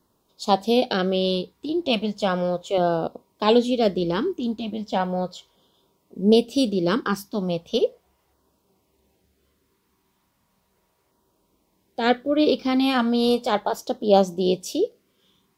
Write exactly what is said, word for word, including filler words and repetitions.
সাথে আমি তিন টেবিল চামচ কালো জিরা দিলাম, তিন টেবিল চামচ মেথি দিলাম, আস্ত মেথি। তারপরে এখানে আমি চার পাঁচটা পেঁয়াজ দিয়েছি।